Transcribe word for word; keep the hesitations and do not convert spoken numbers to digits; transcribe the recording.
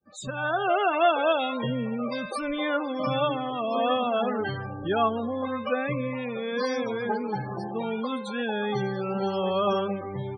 Sen bütün yıllar yağmur değil dolu ceylan.